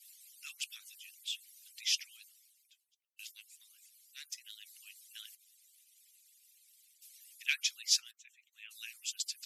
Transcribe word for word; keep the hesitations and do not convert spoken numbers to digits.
those pathogens and destroy them. There's not five, ninety-nine point nine. It actually scientifically allows us to